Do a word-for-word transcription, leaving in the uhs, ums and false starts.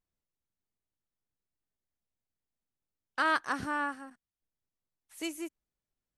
Ah, ajá, ajá. Sí, sí,